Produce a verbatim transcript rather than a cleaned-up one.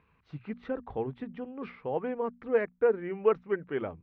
চিকিৎসার খরচের জন্য সবেমাত্র একটা রিইম্বার্সমেন্ট পেলাম।